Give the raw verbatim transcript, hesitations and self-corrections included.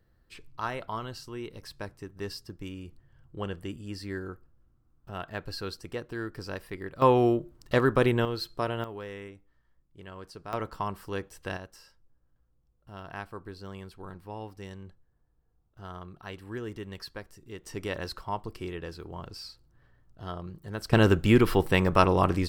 I honestly expected this to be one of the easier uh, episodes to get through, because I figured, oh, everybody knows Paranauê. You know, it's about a conflict that uh, Afro-Brazilians were involved in. Um, I really didn't expect it to get as complicated as it was. Um, and that's kind of the beautiful thing about a lot of these